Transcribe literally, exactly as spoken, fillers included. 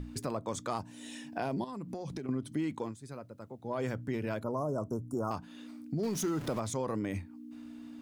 koska ää, mä oon pohtinut nyt viikon sisällä tätä koko aihepiiriä aika laajalti ja mun syyttävä sormi